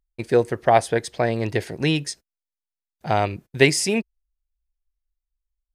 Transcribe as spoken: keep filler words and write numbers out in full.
field for prospects playing in different leagues. Um, they seem